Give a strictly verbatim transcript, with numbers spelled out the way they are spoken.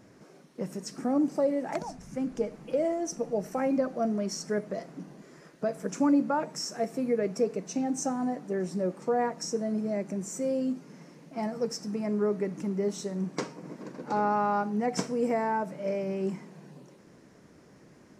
if it's chrome plated. I don't think it is, but we'll find out when we strip it. But for twenty bucks, I figured I'd take a chance on it. There's no cracks in anything I can see, and it looks to be in real good condition. Um, next we have a